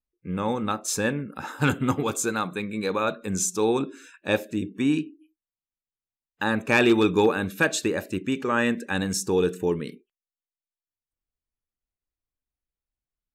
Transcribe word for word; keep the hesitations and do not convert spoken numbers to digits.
No, not sin. I don't know what sin I'm thinking about. Install F T P. And Kali will go and fetch the F T P client and install it for me.